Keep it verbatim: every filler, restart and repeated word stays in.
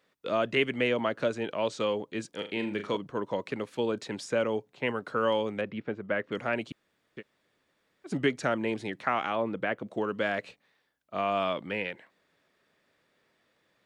Uh, David Mayo, my cousin, also is in the COVID protocol. Kendall Fuller, Tim Settle, Cameron Curl, and that defensive backfield. Heineke. Some big-time names in here. Kyle Allen, the backup quarterback. Uh, man.